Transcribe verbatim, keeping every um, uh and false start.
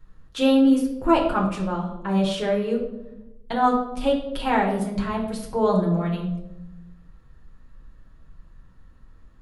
Jamie's quite comfortable, I assure you, and I'll take care he's in time for school in the morning.